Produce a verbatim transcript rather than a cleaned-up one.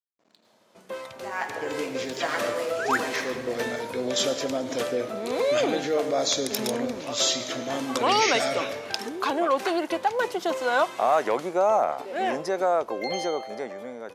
دوباره ساعت منطقه همه جا بحث اعتبارات 시투만 너무 맛있어. 간을 어떻게 이렇게 딱 맞추셨어요? 아 여기가 네. 인제가 그 오미자가 굉장히 유명해가지고.